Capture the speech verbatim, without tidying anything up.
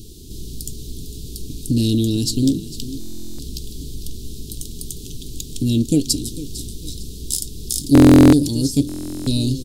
then your last number, and then put it to. There are a couple uh,